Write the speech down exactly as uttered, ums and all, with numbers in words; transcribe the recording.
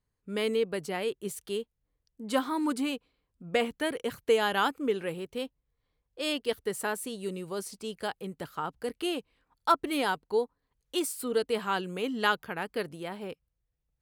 میں نے بجائے اس کے جہاں مجھے بہتر اختیارات مل رہے تھے، ایک اختصاصی یونیورسٹی کا انتخاب کر کے اپنے آپ کو اس صورت حال میں لا کھڑا کر دیا ہے۔